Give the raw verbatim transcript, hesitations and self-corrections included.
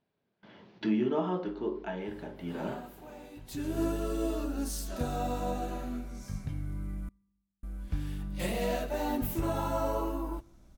Do you know how to cook air kartira? Halfway to the stars, ebb and flow.